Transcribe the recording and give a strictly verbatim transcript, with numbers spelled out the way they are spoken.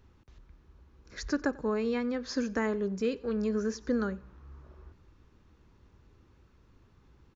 Что такое? Я не обсуждаю людей у них за спиной.